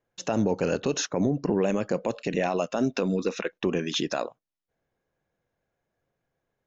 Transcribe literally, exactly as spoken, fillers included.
està en boca de tots com un problema que pot crear la tan temuda fractura digital.